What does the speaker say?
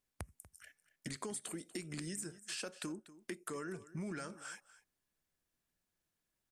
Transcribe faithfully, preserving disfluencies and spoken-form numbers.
Il construit églises, châteaux, écoles, moulins.